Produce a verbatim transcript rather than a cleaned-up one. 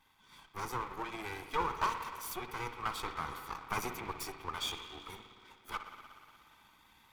ואז הם אמרו לי, יו, את תעשו את התמונה של אלפא. ואז הייתי מוציא תמונה של רובן,